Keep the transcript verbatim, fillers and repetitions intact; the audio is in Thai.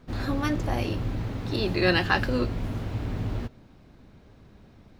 ถ้ามั่นใจกี่เดือนนะคะคือ